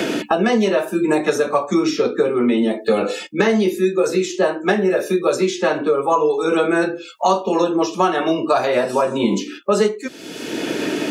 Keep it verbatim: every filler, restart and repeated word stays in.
Hát mennyire függnek ezek a külső körülményektől? Mennyi függ az Isten, mennyire függ az Istentől való örömöd attól, hogy most van-e munkahelyed, vagy nincs? Az egy